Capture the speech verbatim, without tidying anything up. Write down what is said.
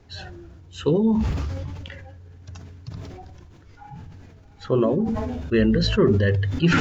So, so now we understood that if